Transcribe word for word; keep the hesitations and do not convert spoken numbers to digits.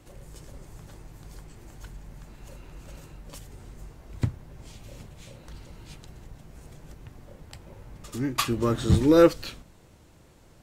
Two boxes left.